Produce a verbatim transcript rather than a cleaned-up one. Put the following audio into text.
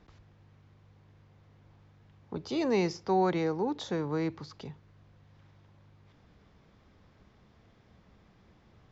утиные истории лучшие выпуски